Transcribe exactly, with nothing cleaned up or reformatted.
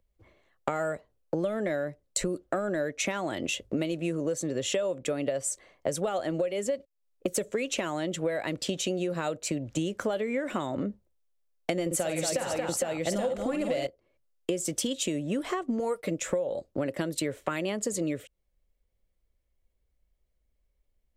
our learner to earner challenge. Many of you who listen to the show have joined us as well. And what is it? It's a free challenge where I'm teaching you how to declutter your home and then sell, sell your stuff. Sell, sell your and stuff. The whole point of it is to teach you, you have more control when it comes to your finances and your